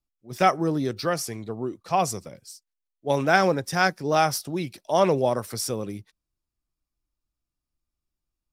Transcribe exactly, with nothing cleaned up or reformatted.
without really addressing the root cause of this. Well, now an attack last week on a water facility